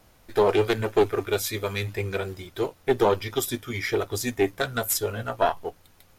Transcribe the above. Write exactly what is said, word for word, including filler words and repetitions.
Il territorio venne poi progressivamente ingrandito ed oggi costituisce la cosiddetta nazione Navajo.